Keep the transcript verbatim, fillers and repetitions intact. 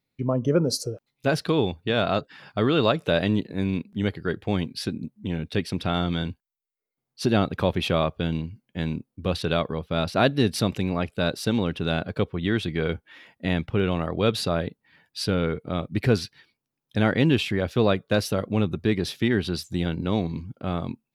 you mind giving this to them? That's cool. Yeah, I, I really like that. And and you make a great point. Sit, you know, take some time and sit down at the coffee shop and and bust it out real fast. I did something like that, similar to that, a couple of years ago, and put it on our website. So uh, because in our industry, I feel like that's our, one of the biggest fears is the unknown. Um,